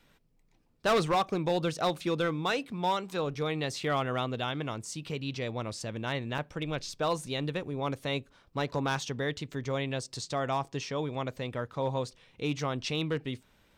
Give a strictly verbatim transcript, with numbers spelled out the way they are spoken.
That was Rockland Boulder's outfielder Mike Montville joining us here on Around the Diamond on C K D J one oh seven point nine, and that pretty much spells the end of it. We want to thank Michael Mastroberti for joining us to start off the show. We want to thank our co-host Adron Chambers.